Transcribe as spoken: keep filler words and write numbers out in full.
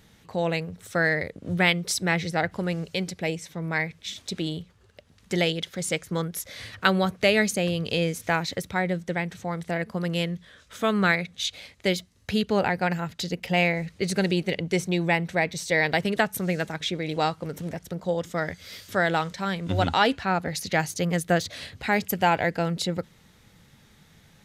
calling for rent measures that are coming into place from March to be delayed for six months. And what they are saying is that as part of the rent reforms that are coming in from March, there's people are going to have to declare, there's going to be the, this new rent register. And I think that's something that's actually really welcome and something that's been called for for a long time. But mm-hmm. what I P A V are suggesting is that parts of that are going to re-